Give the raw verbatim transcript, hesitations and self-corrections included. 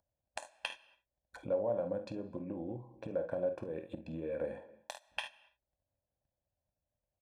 lawala ma tye bulu ki lakala twer idyere.